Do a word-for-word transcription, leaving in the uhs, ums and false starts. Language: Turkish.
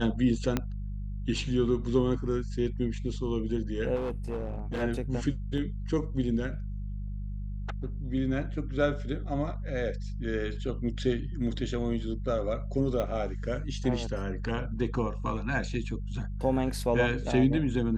Yani bir insan Yeşil Yol'u bu zamana kadar seyretmemiş nasıl olabilir diye. Evet ya, Yani bu gerçekten. film çok bilinen, çok bilinen, çok güzel bir film ama evet, e, çok mute- muhteşem oyunculuklar var. Konu da harika, işleniş de Evet. harika, dekor falan her şey çok güzel. Tom Hanks falan E, sevindim yani. izlemene.